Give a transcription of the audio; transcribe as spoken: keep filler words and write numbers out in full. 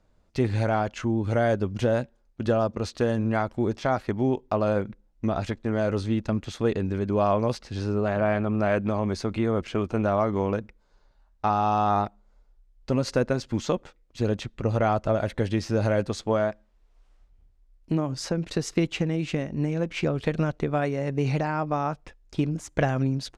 těch hráčů hraje dobře, udělá prostě nějakou i třeba chybu, ale má, řekněme, rozvíjí tam tu svoji individuálnost, že se to nehraje jenom na jednoho vysokýho vepředu, ten dává góly. A tohle je ten způsob, že radši prohrát, ale až každý si zahraje to svoje. No, jsem přesvědčený, že nejlepší alternativa je vyhrávat tím správným způsobem.